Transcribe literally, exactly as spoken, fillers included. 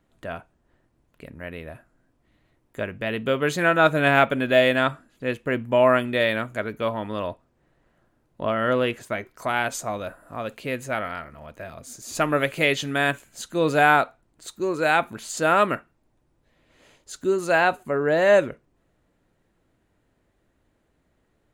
Duh. Getting ready to go to beddy boobers. You know, nothing happened today, you know. Today's a pretty boring day, you know. Got to go home a little, a little early because, like, class, all the all the kids, I don't, I don't know what the hell. It's summer vacation, man. School's out. School's out for summer. School's out forever.